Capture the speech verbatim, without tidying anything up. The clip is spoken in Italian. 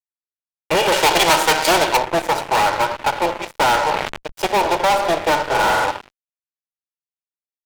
Nella sua prima stagione con questa squadra ha conquistato il secondo posto in campionato.